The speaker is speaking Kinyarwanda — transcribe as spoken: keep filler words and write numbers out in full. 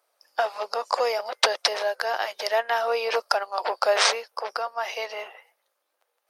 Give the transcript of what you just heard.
avuga ko yamutotezaga agera n'aho yirukanwa ku kazi ku bw'amaherere